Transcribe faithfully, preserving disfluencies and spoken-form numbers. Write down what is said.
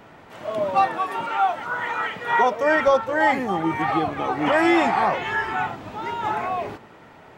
Go three, go three. Damn, we be giving up. Three. Out.